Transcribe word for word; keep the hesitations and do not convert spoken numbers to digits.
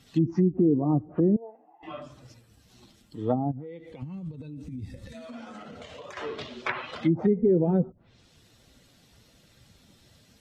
किसी के वास्ते राहें कहाँ बदलती है, किसी के वास्ते